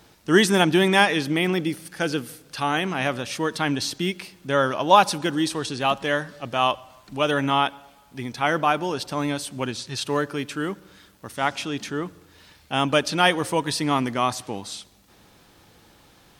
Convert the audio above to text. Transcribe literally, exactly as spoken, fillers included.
The reason that I'm doing that is mainly because of time. I have a short time to speak. There are lots of good resources out there about whether or not the entire Bible is telling us what is historically true or factually true. Um, but tonight we're focusing on the Gospels.